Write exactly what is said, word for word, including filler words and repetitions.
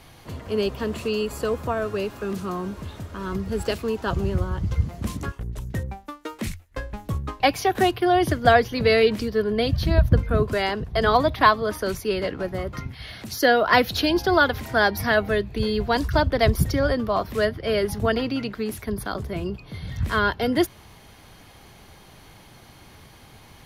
in a country so far away from home um, has definitely taught me a lot. Extracurriculars have largely varied due to the nature of the program and all the travel associated with it. So I've changed a lot of clubs, however the one club that I'm still involved with is one eighty degrees Consulting. Uh, and this